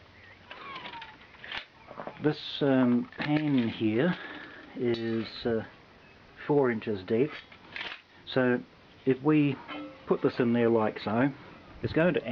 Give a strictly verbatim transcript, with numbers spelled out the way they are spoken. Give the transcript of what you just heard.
This um, pan here is uh, four inches deep, so if we put this in there like so, it's going to